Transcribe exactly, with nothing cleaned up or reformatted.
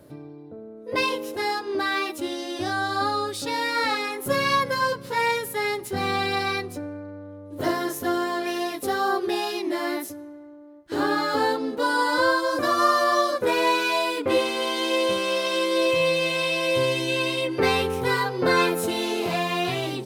Make the mighty oceans and the pleasant land, thus the little maidens, humble though they be. Make the mighty